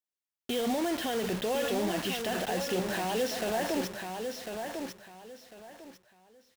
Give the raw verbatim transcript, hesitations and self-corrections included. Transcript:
Ihre momentane Bedeutung hat die Stadt als lokales Verwaltungs